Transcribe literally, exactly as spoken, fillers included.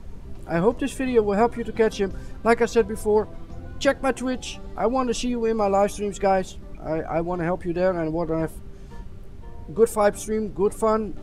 I hope this video will help you to catch him. Like I said before, check my Twitch. I want to see you in my live streams, guys. I, I want to help you there, and I want to have good vibe stream, good fun,